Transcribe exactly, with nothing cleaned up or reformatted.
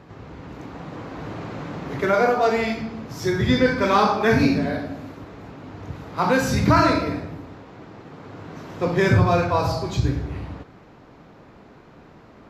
लेकिन अगर हमारी जिंदगी में कलाम नहीं है, हमने सीखा नहीं है, तो फिर हमारे पास कुछ नहीं है।